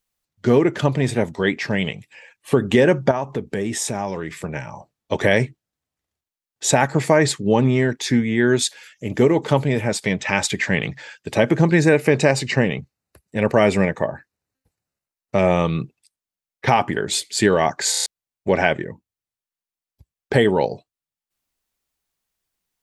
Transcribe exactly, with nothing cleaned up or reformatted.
Go to companies that have great training. Forget about the base salary for now, okay? Sacrifice one year, two years, and go to a company that has fantastic training. The type of companies that have fantastic training, Enterprise Rent-A-Car, um, copiers, Xerox, what have you, payroll,